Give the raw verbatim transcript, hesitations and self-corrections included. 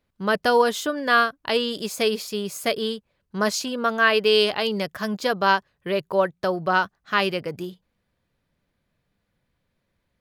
ꯃꯇꯧ ꯑꯁꯨꯝꯅ ꯑꯩ ꯏꯁꯩꯁꯤ ꯁꯛꯏ, ꯃꯁꯤ ꯃꯉꯥꯏꯔꯦ ꯑꯩꯅ ꯈꯪꯖꯕ ꯔꯦꯀꯣꯔꯗ ꯇꯧꯕ ꯍꯥꯏꯔꯒꯗꯤ꯫